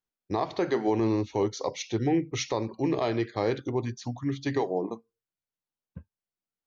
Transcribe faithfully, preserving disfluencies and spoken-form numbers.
Nach der gewonnenen Volksabstimmung bestand Uneinigkeit über die zukünftige Rolle.